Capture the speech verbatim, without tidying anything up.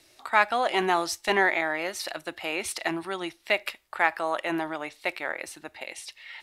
Crackle in those thinner areas of the paste and really thick crackle in the really thick areas of the paste.